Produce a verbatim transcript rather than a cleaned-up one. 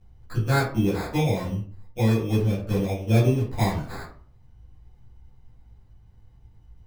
Could that be a storm, or it would have been already upon her?